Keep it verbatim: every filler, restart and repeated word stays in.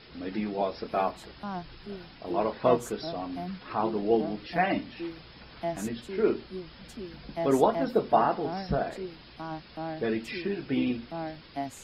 Maybe it was about a lot of focus on how the world will change. And it's true. But what does the Bible say? That it should be